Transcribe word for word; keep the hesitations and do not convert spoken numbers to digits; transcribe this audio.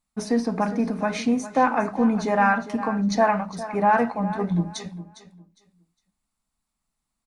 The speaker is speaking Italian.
Nello stesso partito fascista alcuni gerarchi cominciarono a cospirare contro il duce.